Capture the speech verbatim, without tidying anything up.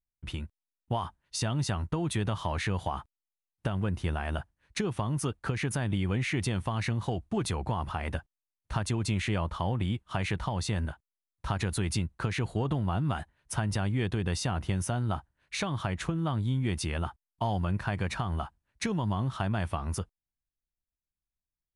平，哇，想想都觉得好奢华。但问题来了，这房子可是在李文事件发生后不久挂牌的，他究竟是要逃离还是套现呢？他这最近可是活动满满，参加乐队的夏天三了，上海春浪音乐节了，澳门开个唱了，这么忙还卖房子。